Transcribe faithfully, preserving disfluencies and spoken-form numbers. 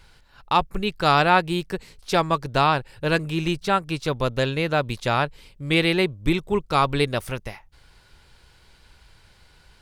अपनी कारा गी इक चमकदार, रंगीली झांकी च बदलने दा बिचार मेरे लेई बिलकुल काबले नफरत ऐ।